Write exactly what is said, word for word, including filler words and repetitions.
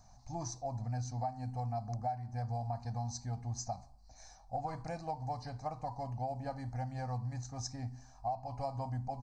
плюс од внесувањето на бугарите во македонскиот устав. Овој предлог во четвртокот го објави премиерот Мицкоски, а потоа доби под